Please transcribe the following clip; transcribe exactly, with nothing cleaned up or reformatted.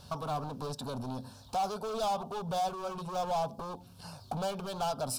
पर आपने पेस्ट कर देनी है ताकि कोई आपको बैड वर्ड जो है वो आपको कमेंट में ना कर सके।